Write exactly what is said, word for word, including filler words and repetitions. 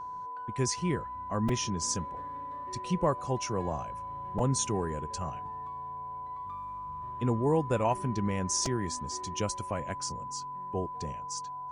Because here, our mission is simple: to keep our culture alive, one story at a time. In a world that often demands seriousness to justify excellence, Bolt danced.